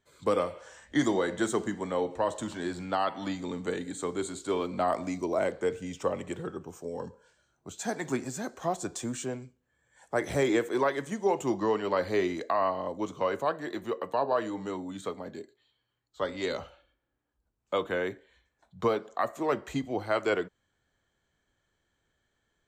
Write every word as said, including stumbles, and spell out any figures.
But uh, either way, just so people know, prostitution is not legal in Vegas. So this is still a not legal act that he's trying to get her to perform. Which technically, is that prostitution? Like, hey, if like if you go up to a girl and you're like, hey, uh, what's it called? If I get if if I buy you a meal, will you suck my dick? It's like, yeah, okay. But I feel like people have that.